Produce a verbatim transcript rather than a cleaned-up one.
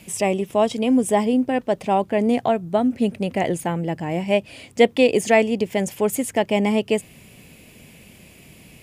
Israeli फौज ने मुजाहिरीन पर पथराव करने और बम फेंकने का इल्ज़ाम लगाया है, जबकि इजरायली डिफेंस फोर्सेस का कहना है कि